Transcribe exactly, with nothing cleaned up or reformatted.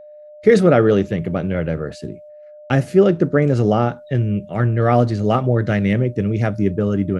Here's what I really think about neurodiversity. I feel like the brain is a lot, and our neurology is a lot more dynamic than we have the ability to